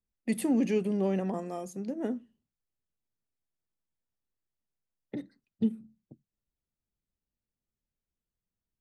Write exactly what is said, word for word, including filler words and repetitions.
Bütün vücudunla oynaman lazım, değil mi?